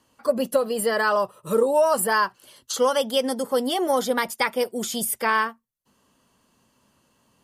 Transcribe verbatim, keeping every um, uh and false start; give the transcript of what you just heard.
Ako by to vyzeralo? Hrôza! Človek jednoducho nemôže mať také ušiská.